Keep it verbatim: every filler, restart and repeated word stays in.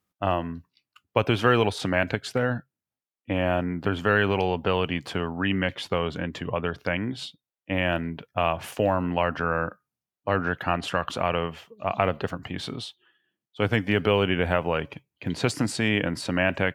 Um, but there's very little semantics there, and there's very little ability to remix those into other things and uh, form larger larger constructs out of uh, out of different pieces. So I think the ability to have like consistency and semantic